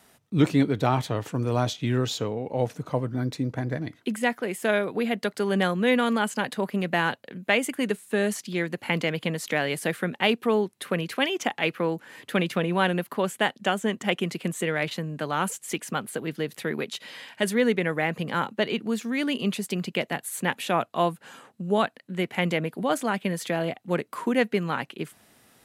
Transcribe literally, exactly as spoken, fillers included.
looking at the data from the last year or so of the COVID nineteen pandemic. Exactly. So we had Doctor Lynelle Moon on last night talking about basically the first year of the pandemic in Australia. So from April twenty twenty to April twenty twenty-one. And of course, that doesn't take into consideration the last six months that we've lived through, which has really been a ramping up. But it was really interesting to get that snapshot of what the pandemic was like in Australia, what it could have been like if